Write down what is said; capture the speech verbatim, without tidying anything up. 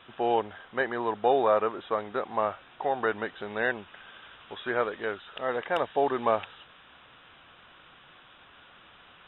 and make me a little bowl out of it so I can dump my cornbread mix in there, and we'll see how that goes. Alright, I kind of folded my